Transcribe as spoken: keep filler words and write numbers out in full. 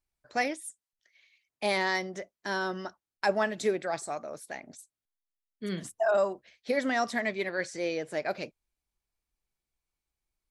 workplace. And um, I wanted to address all those things. Mm. So here's my alternative university. It's like, okay,